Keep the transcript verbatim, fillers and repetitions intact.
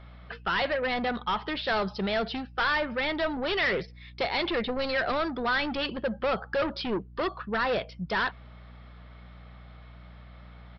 five at random off their shelves to mail to five random winners. To enter to win your own blind date with a book, go to book riot dot com.